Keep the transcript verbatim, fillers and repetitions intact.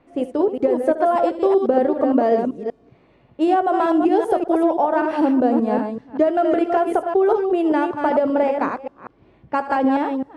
situ, dan setelah itu baru kembali. Ia memanggil sepuluh orang hambanya dan memberikan sepuluh mina kepada mereka. Katanya,